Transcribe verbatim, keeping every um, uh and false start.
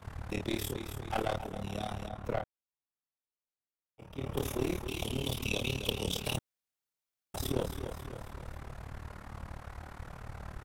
de peso a la comunidad trans. Que esto fue con un hostigamiento constante.